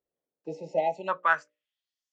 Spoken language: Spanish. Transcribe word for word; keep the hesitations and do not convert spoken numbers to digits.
Entonces se hace una pasta